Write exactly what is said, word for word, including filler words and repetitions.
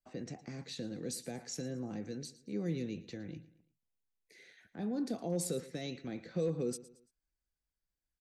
into action that respects and enlivens your unique journey. I want to also thank my co-host